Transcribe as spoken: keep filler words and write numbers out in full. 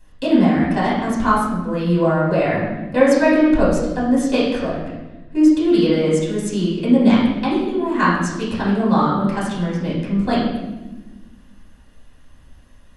In America, as possibly you are aware, there is a regular post of the state clerk, whose duty it is to receive in the net anything that happens to be coming along when customers make complaint.